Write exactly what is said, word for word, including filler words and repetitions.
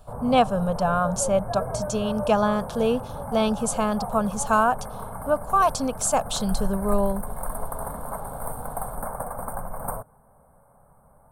"Never, madame," said Doctor Dean gallantly, laying his hand upon his heart. "You are quite an exception to the rule."